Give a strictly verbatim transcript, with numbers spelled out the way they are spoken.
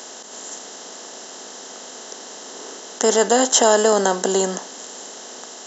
передача алена блин